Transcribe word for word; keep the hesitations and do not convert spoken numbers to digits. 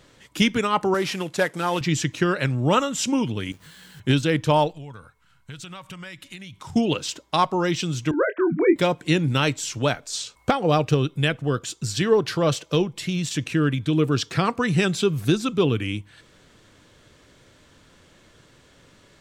Keeping operational technology secure and running smoothly is a tall order. It's enough to make any coolest operations director wake up in night sweats. Palo Alto Networks Zero Trust O T Security delivers comprehensive visibility